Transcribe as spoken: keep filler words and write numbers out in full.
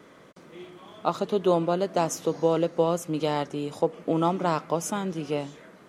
آخه تو دنبال دست و بال باز میگردی، خب اونام رقاصن دیگه.